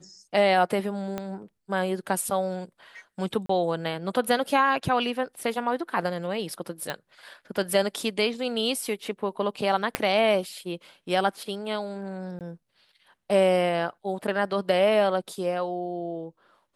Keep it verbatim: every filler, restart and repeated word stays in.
É, ela teve um- uma educação muito boa, né? Não tô dizendo que a, que a Olivia seja mal educada, né? Não é isso que eu tô dizendo. Eu tô dizendo que desde o início, tipo, eu coloquei ela na creche e ela tinha um, é, o treinador dela, que é o,